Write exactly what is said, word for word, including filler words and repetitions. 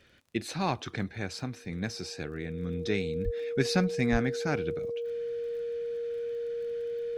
It's hard to compare something necessary and mundane with something I'm excited about.